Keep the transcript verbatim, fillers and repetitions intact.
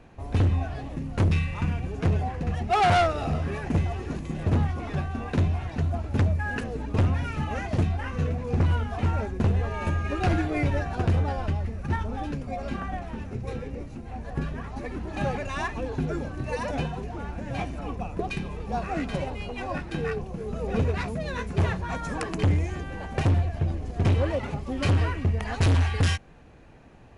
원래